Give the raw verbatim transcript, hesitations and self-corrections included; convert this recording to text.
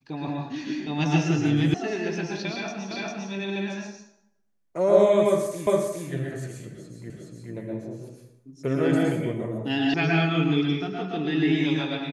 como, como esos animes. ¿Los has escuchado? ¿Los animes anime de Black? Oh, sí, sí, yo creo que sí, sí, sí, sí, sí, la conozco. Pero no es muy bueno. Ah, no, no, no, no, tanto lo he leído.